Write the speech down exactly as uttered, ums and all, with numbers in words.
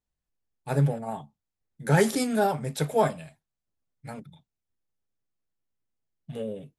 あ、でもな、外見がめっちゃ怖いね。なんか、もう、